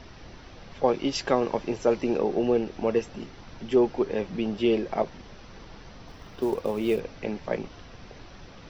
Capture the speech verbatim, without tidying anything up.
For each count of insulting a woman's modesty, Joe could have been jailed up to a year and fined.